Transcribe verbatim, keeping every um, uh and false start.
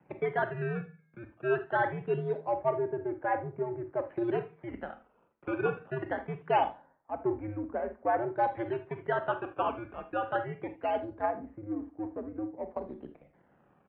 एक आदमी रोज काजी के लिए ऑफर देते थे, काजू क्योंकि इसका फेवरेट फूड था। फेवरेट फूड था किसका? हाँ तो गिल्लू का, स्क्वायरल का फेवरेट फूड क्या था? तो काजू था। क्या काजू? तो काजू था, इसीलिए उसको सभी लोग ऑफर देते थे।